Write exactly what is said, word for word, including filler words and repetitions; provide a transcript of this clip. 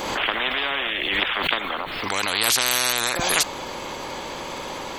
familia y, y disfrutando, ¿no? Bueno, ya se...